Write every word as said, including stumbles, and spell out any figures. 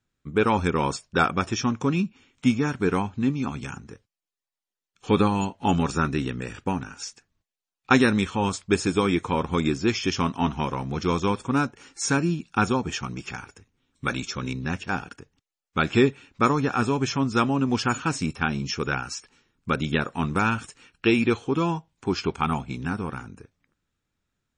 به راه راست دعوتشان کنی دیگر به راه نمی آیند. خدا آمرزنده مهربان است. اگر می‌خواست به سزای کارهای زشتشان آنها را مجازات کند، سریع عذابشان می‌کرد، ولی چنین نکرد، بلکه برای عذابشان زمان مشخصی تعیین شده است و دیگر آن وقت غیر خدا پشت و پناهی ندارند.